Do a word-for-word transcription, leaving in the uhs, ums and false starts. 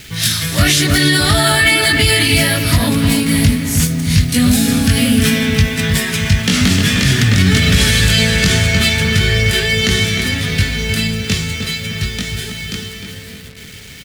Worship the Lord in the beauty of holiness. Don't wait.